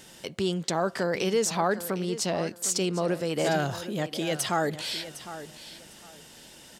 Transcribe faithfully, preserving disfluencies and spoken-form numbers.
being darker, it is hard for me to stay motivated. Oh, yucky. It's hard.